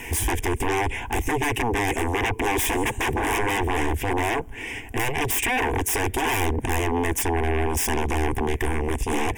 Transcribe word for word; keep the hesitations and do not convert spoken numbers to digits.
It's fifty-three. I think I can be a little patient with my wife, you know? And it's true. It's like, yeah, I haven't met someone I want to settle down with and make a home with yet.